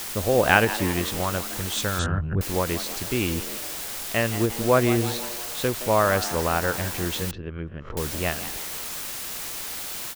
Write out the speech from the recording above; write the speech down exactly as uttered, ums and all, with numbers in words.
The whole attitude is one of concern with what is to be, and with what is, so far as the latter enters into the movement toward the end.